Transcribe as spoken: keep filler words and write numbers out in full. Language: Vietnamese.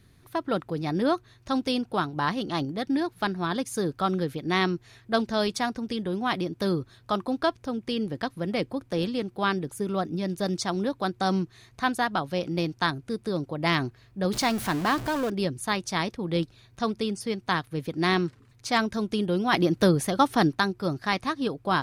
pháp luật của nhà nước, thông tin quảng bá hình ảnh đất nước, văn hóa, lịch sử, con người Việt Nam. Đồng thời, trang thông tin đối ngoại điện tử còn cung cấp thông tin về các vấn đề quốc tế liên quan được dư luận nhân dân trong nước quan tâm, tham gia bảo vệ nền tảng tư tưởng của Đảng, đấu tranh phản bác các luận điểm sai trái thù địch, thông tin xuyên tạc về Việt Nam. Trang thông tin đối ngoại điện tử sẽ góp phần tăng cường khai thác hiệu quả